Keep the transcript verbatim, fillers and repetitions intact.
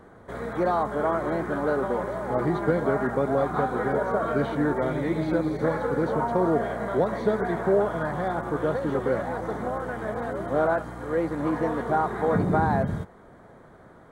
get off it, aren't limping a little bit. Well, he's been to every Bud Light Cup event this year, Donnie. eighty-seven points for this one, total one seventy-four and a half for Dusty LaBelle. Well, that's the reason he's in the top forty-five.